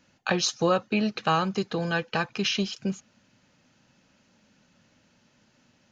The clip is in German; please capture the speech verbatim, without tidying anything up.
Als Vorbild waren die Donald-Duck-Geschichten